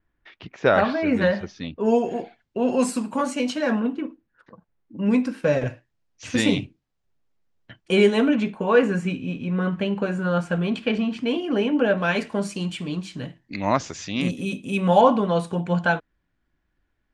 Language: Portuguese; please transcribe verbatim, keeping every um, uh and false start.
O que que você acha Talvez, sobre isso, né? assim? O, o, o o subconsciente, ele é muito, muito fera. Tipo Sim, assim, ele lembra de coisas e, e- e mantém coisas na nossa mente que a gente nem lembra mais conscientemente, né? nossa, sim, E, e, e molda o nosso comportamento